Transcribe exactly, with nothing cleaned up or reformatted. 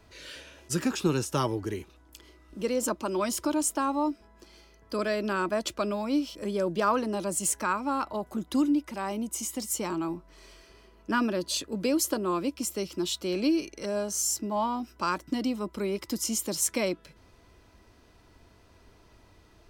Za kakšno razstavo gre? Gre za panojsko razstavo. Torej, na več panojih je objavljena raziskava o kulturni krajini Cistercijanov. Namreč, obe ustanovi, ki ste jih našteli, smo partnerji v projektu Cisterscape.